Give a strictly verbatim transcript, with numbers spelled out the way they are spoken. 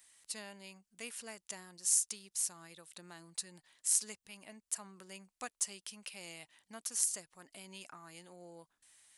Turning, they fled down the steep side of the mountain, slipping and tumbling, but taking care not to step on any iron ore.